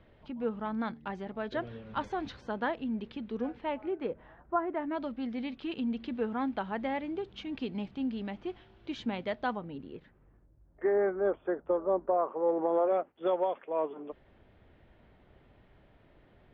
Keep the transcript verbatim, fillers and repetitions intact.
ki böhrandan Azərbaycan asan çıxsa da indiki durum fərqlidir. Vahid Əhmədov bildirir ki, indiki böhran daha dərindir, çünki neftin qiyməti düşməkdə davam edir. Qeyri-neft sektordan daxil olmalara bizə vaxt lazımdır.